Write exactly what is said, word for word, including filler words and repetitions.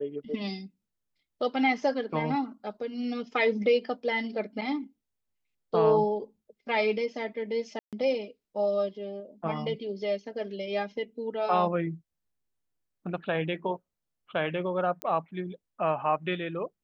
सही है। हम्म तो अपन ऐसा करते हैं तो ना, अपन फाइव डे का प्लान करते हैं। तो हाँ फ्राइडे सैटरडे संडे और मंडे हाँ ट्यूसडे ऐसा कर ले, या फिर पूरा। हाँ वही, मतलब फ्राइडे को फ्राइडे को अगर आप आप हाफ डे ले लो